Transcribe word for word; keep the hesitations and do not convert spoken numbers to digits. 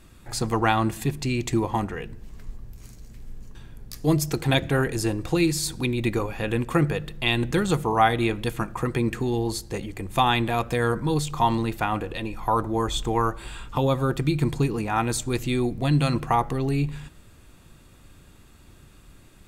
of around fifty to one hundred. Once the connector is in place, we need to go ahead and crimp it, and there's a variety of different crimping tools that you can find out there, most commonly found at any hardware store. However, to be completely honest with you, when done properly,